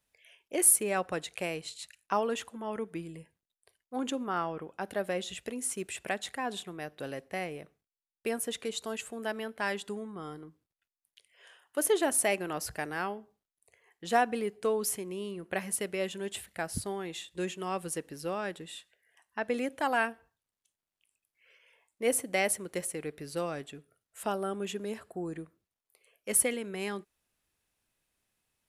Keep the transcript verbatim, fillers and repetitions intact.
Esse é o podcast Aulas com Mauro Biller, onde o Mauro, através dos princípios praticados no método Aletheia, pensa as questões fundamentais do humano. Você já segue o nosso canal? Já habilitou o sininho para receber as notificações dos novos episódios? Habilita lá! Nesse décimo terceiro episódio, falamos de Mercúrio. Esse elemento